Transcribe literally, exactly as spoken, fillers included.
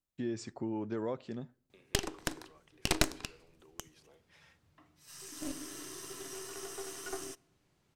E esse com o The Rock, né? Uhum, com o The Rock, eles fizeram dois, né?